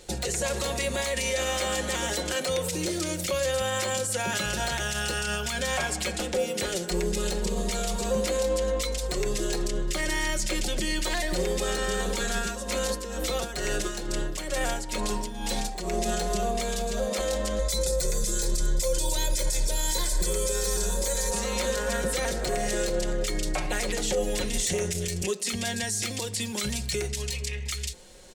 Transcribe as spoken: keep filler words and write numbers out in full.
Yes, I'm gonna be Mariana. I know feel it for your answer. When I ask you to be my woman, woman, woman, woman. When I ask you to be my woman, when I ask you to stay forever. When I ask you to be my woman, woman, woman. Oluwa mi ti gba àdúrà. When I see your hands I pray. Like the show on the shake. Moti menesi, moti monike.